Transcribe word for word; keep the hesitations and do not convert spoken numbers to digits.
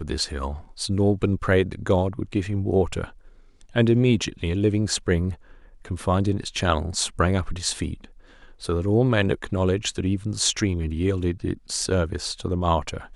this hill, St Alban prayed that God would give him water, and immediately a living spring, confined in its channel, sprang up at his feet, so that all men acknowledged that even the stream had yielded its service to the martyr,